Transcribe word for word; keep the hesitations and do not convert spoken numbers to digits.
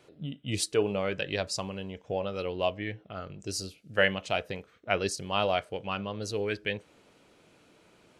you, you still know that you have someone in your corner that'll love you. Um, this is very much, I think, at least in my life, what my mum has always been.